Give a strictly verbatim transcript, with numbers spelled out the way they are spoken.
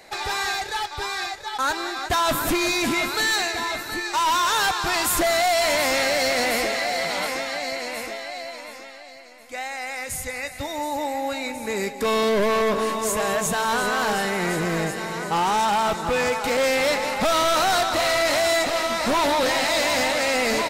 अंता फीहिम आपसे कैसे तू इनको सजाए आपके होते हुए